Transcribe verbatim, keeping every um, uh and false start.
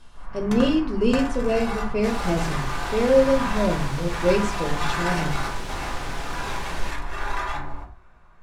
A need leads away her fair cousin, barreling home with graceful triumph.